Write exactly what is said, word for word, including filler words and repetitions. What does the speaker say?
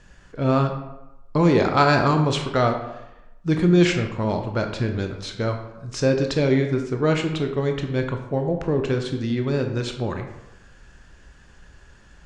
Uh, oh yeah, I almost forgot. The commissioner called about ten minutes ago and said to tell you that the Russians are going to make a formal protest to the U N this morning.